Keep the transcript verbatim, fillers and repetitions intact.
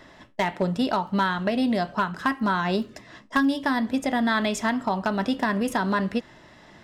แต่ผลที่ออกมาไม่ได้เหนือความคาดหมายทั้งนี้การพิจารณาในชั้นของกรรมาธิการวิสามัญพิ